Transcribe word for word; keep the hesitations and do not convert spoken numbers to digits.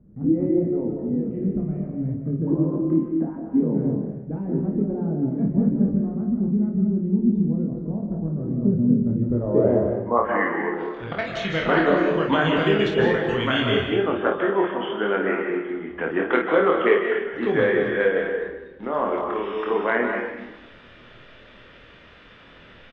Pieno, con pistacchio. Dai, fate bravi. Poi se va avanti così in altri due minuti ci vuole la scorta quando arriva il però eh. Ma lei ci verrà comunque ma io disporre con i vini. Io non sapevo fosse della Lega in Italia, per quello che il, eh, no, il proveniente